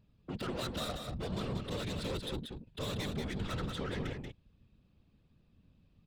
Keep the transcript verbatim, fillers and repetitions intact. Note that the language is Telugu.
తరువాత బొమ్మను తొలగించవచ్చు. తొలగింపు విధానం చూడండి.